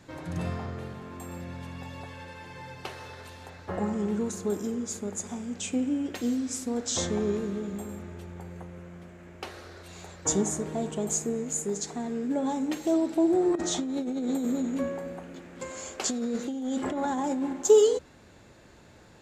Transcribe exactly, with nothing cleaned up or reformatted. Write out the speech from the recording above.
光如所依所采取一所持，青丝百转，丝丝缠乱又不知，只一段记